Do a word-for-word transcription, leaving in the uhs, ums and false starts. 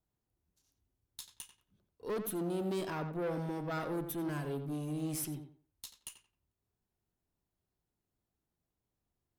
Otu n'ime abụọ mụbaa otu narị bụ iri isii.